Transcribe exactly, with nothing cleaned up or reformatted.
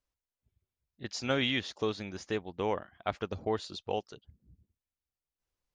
It's no use closing the stable door, after the horse has bolted.